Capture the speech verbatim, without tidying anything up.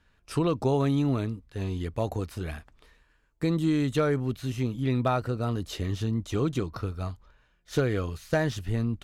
除了国文、英文等，也包括自然。根据教育部资讯，一零八课纲的前身九九课纲设有三十篇